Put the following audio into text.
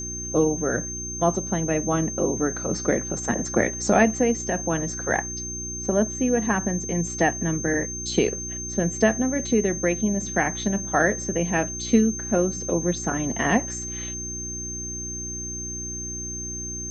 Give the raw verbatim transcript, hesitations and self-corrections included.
over multiplying by one over cos squared plus sine squared. So I'd say step one is correct. So let's see what happens in step number two. So in step number two, they're breaking this fraction apart. So they have two cos over sine x.